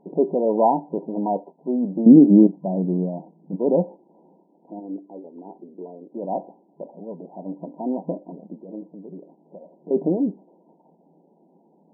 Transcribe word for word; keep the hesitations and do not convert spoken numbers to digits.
particular rock, this is a Mark three B used by the, uh, the Buddhists, and I will not be blowing it up, but I will be having some fun with it, and we'll be getting some video. So stay tuned.